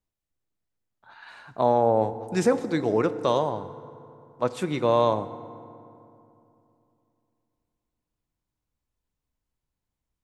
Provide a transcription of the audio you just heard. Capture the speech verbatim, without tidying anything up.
어, 근데 생각보다 이거 어렵다. 맞추기가.